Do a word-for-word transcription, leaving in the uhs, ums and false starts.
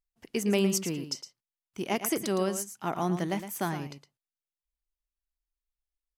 is Main Street. The exit doors are on the left side.